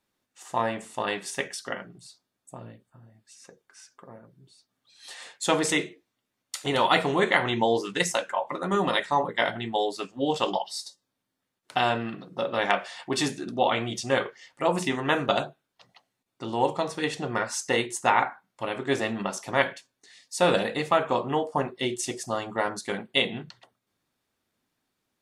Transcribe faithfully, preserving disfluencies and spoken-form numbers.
five five six grams. five five six grams. So obviously, you know, I can work out how many moles of this I've got, but at the moment I can't work out how many moles of water lost um, that I have, which is what I need to know. But obviously remember, the law of conservation of mass states that whatever goes in must come out. So then, if I've got zero point eight six nine grams going in,